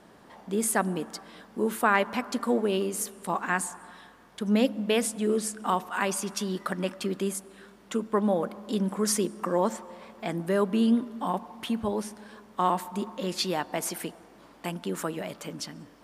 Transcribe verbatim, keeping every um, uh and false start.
This summit will find practical ways for us to make best use of I C T connectivities to promote inclusive growth and well-being of peoples of the Asia Pacific. Thank you for your attention.